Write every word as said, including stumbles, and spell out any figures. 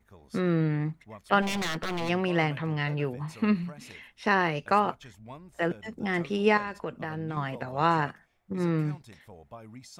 อืม ตอนนี้นะ ตอนนี้ยังมีแรงทำงานอยู่ ใช่ ก็ จะเลือกงานที่ยาก กดดันหน่อย แต่ว่า อืม